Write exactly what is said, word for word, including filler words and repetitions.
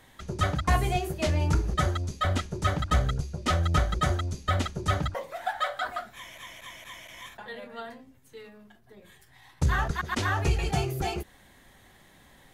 Happy Thanksgiving. Ready? One, two, three. Happy Thanksgiving.